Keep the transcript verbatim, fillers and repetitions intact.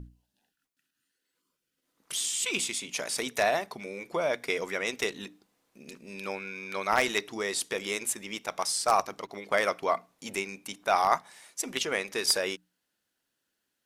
Sì, sì, sì, cioè sei te comunque che ovviamente l- non, non hai le tue esperienze di vita passata, però comunque hai la tua identità, semplicemente sei